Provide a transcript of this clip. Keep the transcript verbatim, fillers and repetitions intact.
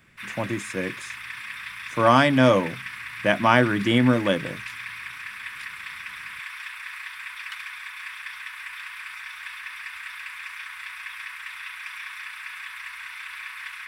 twenty-six. For I know that my Redeemer liveth.